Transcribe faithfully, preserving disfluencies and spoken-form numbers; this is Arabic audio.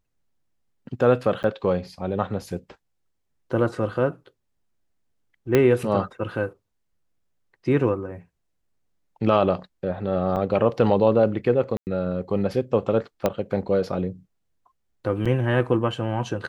تلات فرخات كويس علينا احنا الستة. ثلاث فرخات؟ ليه يا اسطى ثلاث اه. فرخات؟ كتير ولا ايه؟ لا لا، احنا جربت الموضوع ده قبل كده، كنا كنا ستة وتلات فرخات كان كويس عليهم. طب مين هياكل بقى عشان ما نقعدش